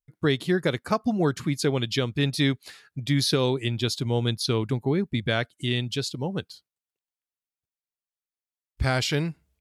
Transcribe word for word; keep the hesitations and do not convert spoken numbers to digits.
break here. Got a couple more tweets I want to jump into. Do so in just a moment. So don't go away. We'll be back in just a moment. Passion,